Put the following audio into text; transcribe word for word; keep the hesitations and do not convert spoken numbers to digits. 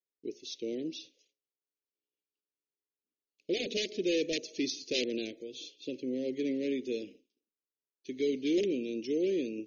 with the storms. I want to talk today about the Feast of Tabernacles, something we're all getting ready to to go do and enjoy and